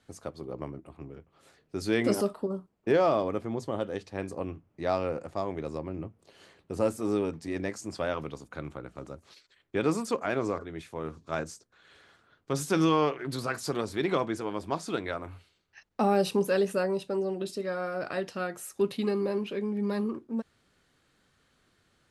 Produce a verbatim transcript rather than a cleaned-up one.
das Cup sogar mal mitmachen will. Deswegen, Das ist doch cool. ja, aber dafür muss man halt echt hands-on Jahre Erfahrung wieder sammeln, ne? Das heißt also, die nächsten zwei Jahre wird das auf keinen Fall der Fall sein. Ja, das ist so eine Sache, die mich voll reizt. Was ist denn so, du sagst zwar, du hast weniger Hobbys, aber was machst du denn gerne? Aber ich muss ehrlich sagen, ich bin so ein richtiger Alltagsroutinenmensch. Irgendwie mein,